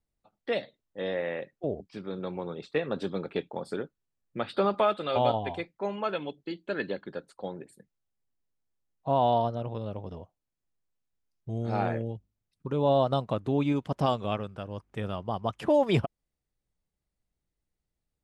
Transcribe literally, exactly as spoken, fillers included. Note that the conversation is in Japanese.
で、えーおう。自分のものにして、まあ、自分が結婚する。まあ、人のパートナーを奪ってあ結婚まで持っていったら略奪婚ですね。あ、ああ、なるほど、なるほど。はい。おー、それはなんかどういうパターンがあるんだろうっていうのは、まあまあ興味は